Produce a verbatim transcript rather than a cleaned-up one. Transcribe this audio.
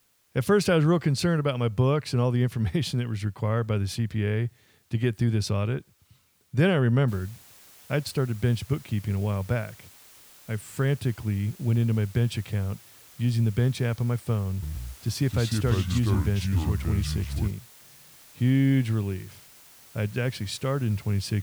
At first, I was real concerned about my books and all the information that was required by the C P A to get through this audit. Then I remembered I'd started bench bookkeeping a while back. I frantically went into my bench account using the bench app on my phone to see if to I'd see started if I'd using bench before twenty sixteen. Huge relief. I'd actually started in twenty sixteen.